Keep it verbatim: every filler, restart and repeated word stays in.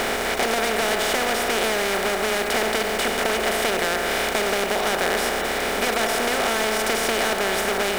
And loving God, show us the area where we are tempted to point a finger and label others. Give us new eyes to see others the way